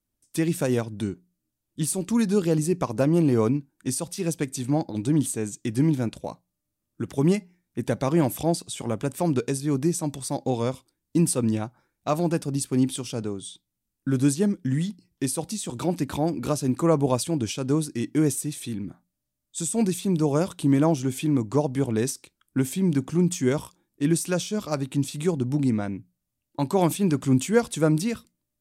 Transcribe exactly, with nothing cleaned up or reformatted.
Terrifier deux. Ils sont tous les deux réalisés par Damien Leone et sortis respectivement en deux mille seize et deux mille vingt-trois. Le premier est apparu en France sur la plateforme de S V O D cent pour cent horreur Insomnia avant d'être disponible sur Shadows. Le deuxième, lui, est sorti sur grand écran grâce à une collaboration de Shadows et E S C Films. Ce sont des films d'horreur qui mélangent le film gore burlesque, le film de clown tueur et le slasher avec une figure de boogeyman. Encore un film de clown tueur, tu vas me dire ?